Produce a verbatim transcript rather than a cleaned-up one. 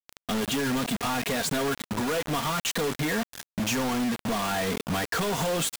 on the Junior Monkey Podcast Network. Greg Mahochko here, joined by my co-host,